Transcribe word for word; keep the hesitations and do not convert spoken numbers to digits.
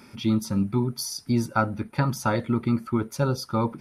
jeans and boots is at the campsite looking through a telescope